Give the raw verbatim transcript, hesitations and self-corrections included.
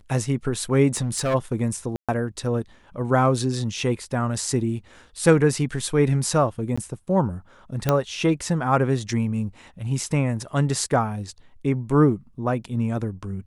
As he persuades himself against the latter till it arouses and shakes down a city, so does he persuade himself against the former until it shakes him out of his dreaming, and he stands undisguised, a brute like any other brute.